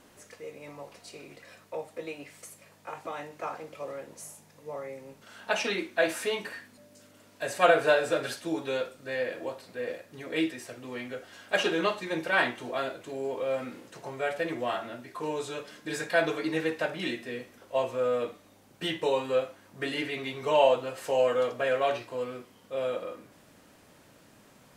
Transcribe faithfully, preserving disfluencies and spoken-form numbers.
There's clearly a multitude of beliefs. I find that intolerance worrying. Actually, I think, as far as I understood uh, the, what the new atheists are doing, actually they're not even trying to, uh, to, um, to convert anyone, because uh, there is a kind of inevitability of uh, people uh, believing in God for uh, biological uh,